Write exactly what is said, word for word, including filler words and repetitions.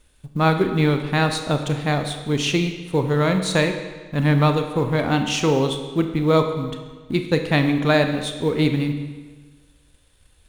Margaret knew of house after house where she, for her own sake, and her mother for her Aunt Shaw's, would be welcomed, if they came in gladness or even in